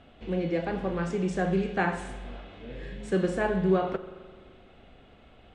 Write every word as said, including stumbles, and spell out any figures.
menyediakan formasi disabilitas sebesar dua persen